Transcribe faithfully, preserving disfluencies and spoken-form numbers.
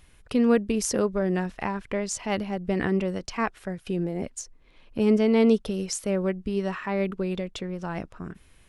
Kenwood be sober enough after his head had been under the tap for a few minutes, and in any case there would be the hired waiter to rely upon.